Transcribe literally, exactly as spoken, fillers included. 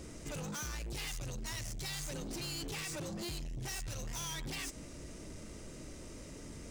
Capital I, capital S, capital T, capital E, capital R, capital